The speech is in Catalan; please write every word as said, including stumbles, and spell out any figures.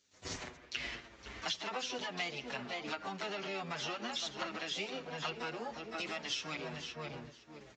Es troba a Sud-amèrica, la conca del riu Amazones, el Brasil, el Perú i Veneçuela.